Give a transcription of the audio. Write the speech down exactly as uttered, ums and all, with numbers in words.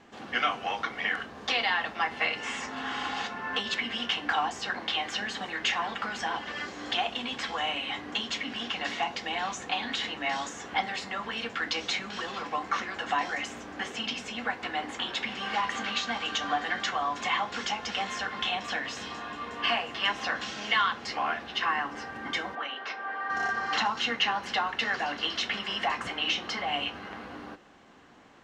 You're not welcome here. Get out of my face. H P V can cause certain cancers when your child grows up. Get in its way. H P V can affect males and females, and there's no way to predict who will or won't clear the virus. The C D C recommends H P V vaccination at age eleven or twelve to help protect against certain cancers. Hey, cancer, not my child. Don't wait. Talk to your child's doctor about H P V vaccination today.